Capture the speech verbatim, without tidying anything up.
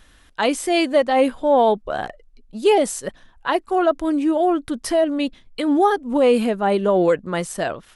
I say that I hope, uh, yes, I call upon you all to tell me in what way have I lowered myself.